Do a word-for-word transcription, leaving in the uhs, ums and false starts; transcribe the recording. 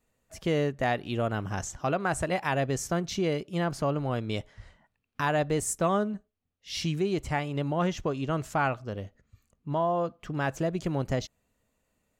که در ایران هم هست. حالا مسئله عربستان چیه؟ این هم سوال مهمیه. عربستان شیوه تعیین ماهش با ایران فرق داره. ما تو مطلبی که منتشر